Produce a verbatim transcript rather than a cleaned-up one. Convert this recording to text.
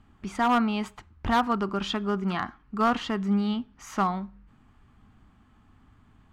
Pisałam jest prawo do gorszego dnia. Gorsze dni są.